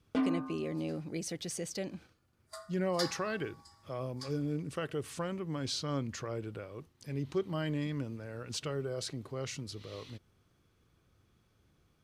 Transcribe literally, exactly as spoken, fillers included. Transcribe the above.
You going to be your new research assistant? You know, I tried it. Um, and in fact, a friend of my son tried it out, and he put my name in there and started asking questions about me.